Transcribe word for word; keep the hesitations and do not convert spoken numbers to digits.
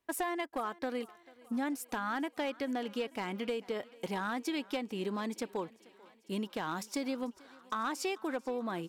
അവസാന ക്വാർട്ടറിൽ ഞാൻ സ്ഥാനക്കയറ്റം നൽകിയ കാൻഡിഡേറ്റ് രാജിവെക്കാൻ തീരുമാനിച്ചപ്പോൾ എനിക്ക് ആശ്ചര്യവും ആശയക്കുഴപ്പവുമായി.